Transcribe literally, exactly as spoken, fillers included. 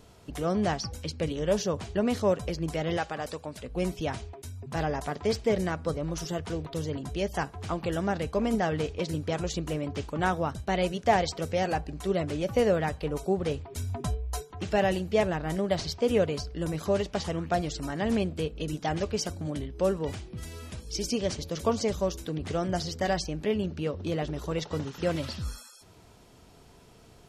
Microondas, es peligroso, lo mejor es limpiar el aparato con frecuencia. Para la parte externa podemos usar productos de limpieza, aunque lo más recomendable es limpiarlo simplemente con agua, para evitar estropear la pintura embellecedora que lo cubre. Y para limpiar las ranuras exteriores, lo mejor es pasar un paño semanalmente, evitando que se acumule el polvo. Si sigues estos consejos, tu microondas estará siempre limpio y en las mejores condiciones.